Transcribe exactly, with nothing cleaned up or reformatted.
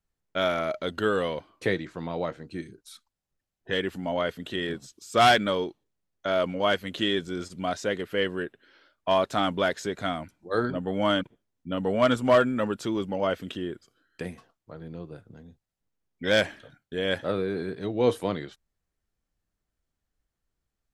uh, a girl. Katie from My Wife and Kids. Katie from My Wife and Kids. Side note, uh, My Wife and Kids is my second favorite all-time black sitcom. Word. Number one, number one is Martin. Number two is My Wife and Kids. Damn, I didn't know that. Nigga. Yeah, yeah. Uh, it, it was funny.